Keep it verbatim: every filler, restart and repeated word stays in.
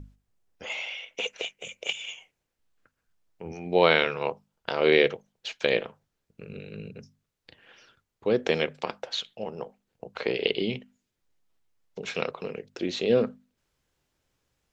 Eh, eh, eh, eh. Bueno, a ver, espera. Mm, puede tener patas o no. Ok. Funciona con electricidad.